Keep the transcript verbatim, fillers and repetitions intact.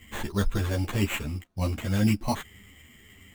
representation one can only possibly